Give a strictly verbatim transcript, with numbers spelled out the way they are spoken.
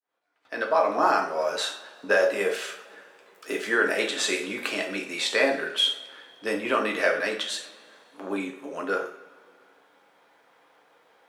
And the bottom line was that if if you're an agency and you can't meet these standards, then you don't need to have an agency. We wanted to